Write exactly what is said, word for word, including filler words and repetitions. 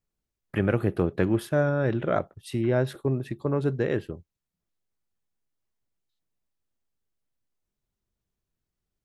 Primero que todo, ¿te gusta el rap? ¿Sí, has, con- sí conoces de eso?